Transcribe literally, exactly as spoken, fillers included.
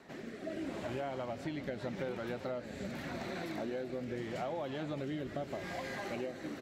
Allá a la Basílica de San Pedro, allá atrás. Allá es donde, ah, oh, allá es donde vive el Papa. Allá.